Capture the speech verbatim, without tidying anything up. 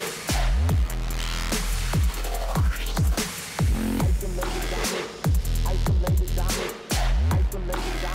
Isolated on it. Isolated on it. Isolated on